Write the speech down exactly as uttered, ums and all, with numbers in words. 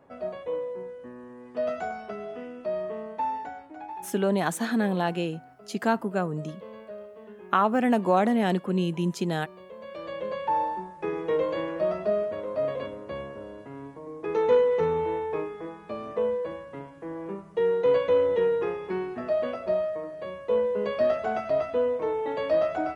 సులోని అసహనంలాగే చికాకుగా ఉంది. ఆవరణ గోడని అనుకుని దించిన